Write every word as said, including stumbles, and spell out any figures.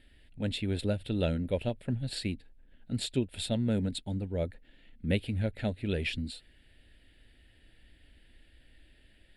when she was left alone, got up from her seat and stood for some moments on the rug, making her calculations.